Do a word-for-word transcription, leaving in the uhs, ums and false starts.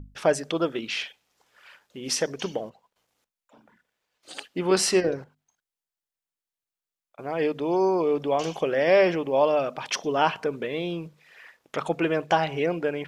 fazer toda vez. E isso é muito bom. E você? Ah, eu dou, eu dou aula em colégio, eu dou aula particular também, para complementar a renda, né?